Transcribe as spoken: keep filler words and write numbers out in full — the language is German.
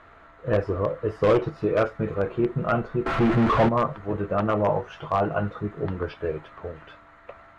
Er so, es sollte zuerst mit Raketenantrieb fliegen, wurde dann aber auf Strahlantrieb umgestellt.